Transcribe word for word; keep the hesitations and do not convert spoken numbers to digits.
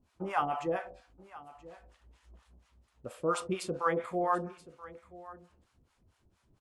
the object, the object. The first piece of brake cord, piece of brake cord.